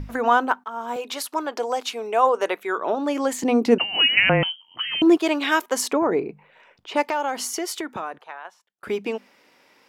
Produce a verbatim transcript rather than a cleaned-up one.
Everyone, I just wanted to let you know that if you're only listening to the only getting half the story, check out our sister podcast, Creeping